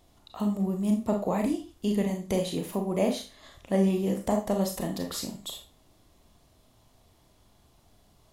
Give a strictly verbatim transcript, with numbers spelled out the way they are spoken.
el moviment pecuari i garanteix i afavoreix la lleialtat de les transaccions.